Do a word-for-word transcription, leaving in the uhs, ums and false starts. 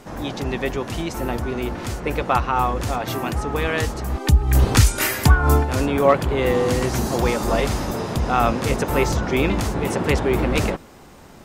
each individual piece, and I really think about how uh, she wants to wear it. You know, New York is a way of life. Um, it's a place to dream. It's a place where you can make it.